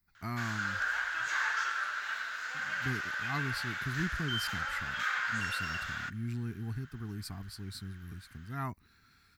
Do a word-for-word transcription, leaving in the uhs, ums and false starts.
Um, but obviously, because we play with Snapshot most of the time. Usually, it will hit the release, obviously, as soon as the release comes out.